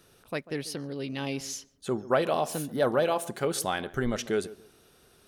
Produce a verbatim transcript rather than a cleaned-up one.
like there's some really nice. So right off, some, yeah, right off the coastline, it pretty much goes